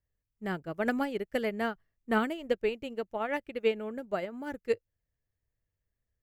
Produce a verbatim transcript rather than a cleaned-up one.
நான் கவனமா இருக்கலன்னா நானே இந்த பெயிண்டிங்க பாழாக்கிடுவேனோன்னு பயமா இருக்கு.